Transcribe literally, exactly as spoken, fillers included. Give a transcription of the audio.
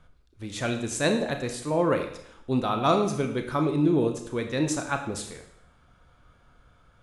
We shall descend at a slow rate, and our lungs will become inured to a denser atmosphere.